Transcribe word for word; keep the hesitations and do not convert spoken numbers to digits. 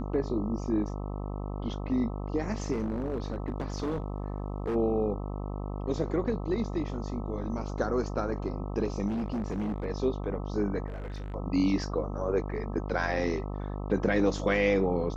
pesos. Dices, pues, ¿qué, qué hace, no? O sea, ¿qué pasó? O, o sea, creo que el PlayStation cinco, el más caro, está de que en trece mil, quince mil pesos, pero pues es de que la versión con disco, ¿no? De que te trae, te trae dos juegos,